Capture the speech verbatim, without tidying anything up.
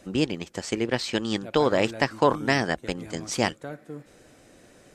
también en esta celebración y en toda esta jornada penitencial.